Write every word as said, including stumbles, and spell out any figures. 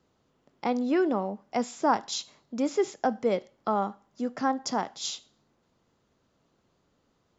And you know, as such, this is a bit a you can't touch.